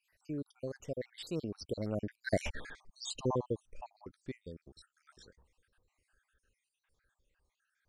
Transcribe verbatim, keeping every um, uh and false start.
utilitarian scenes getting underway. Story of public feelings.